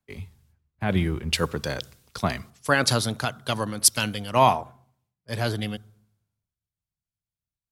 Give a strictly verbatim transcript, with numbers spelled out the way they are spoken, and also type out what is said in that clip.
How do you interpret that claim? France hasn't cut government spending at all. It hasn't even